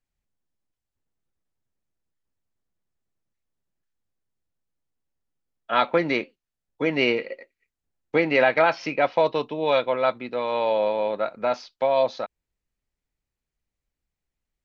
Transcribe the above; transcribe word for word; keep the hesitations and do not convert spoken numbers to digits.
Ah, quindi, quindi, quindi la classica foto tua con l'abito da, da sposa.